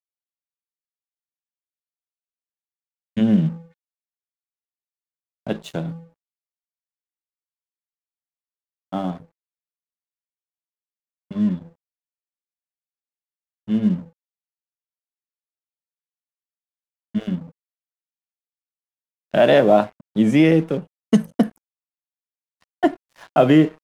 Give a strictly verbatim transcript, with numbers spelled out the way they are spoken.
हुँ। अच्छा। हाँ। हुँ। हुँ। हुँ। अरे वाह! ईज़ी है ये तो। अभी